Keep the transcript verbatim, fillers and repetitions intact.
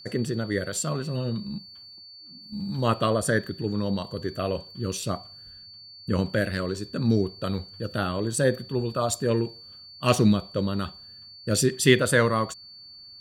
siinä vieressä oli sellainen matala seitsemänkymmentäluvun omakotitalo, jossa, johon perhe oli sitten muuttanut. Ja tämä oli seitsemänkymmentäluvulta asti ollut asumattomana. Ja si- siitä seurauksena